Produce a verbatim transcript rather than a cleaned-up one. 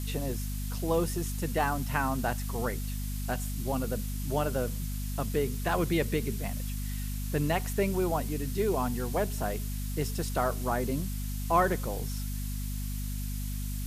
is closest to downtown, that's great. That's one of the one of the a big that would be a big advantage. The next thing we want you to do on your website is to start writing articles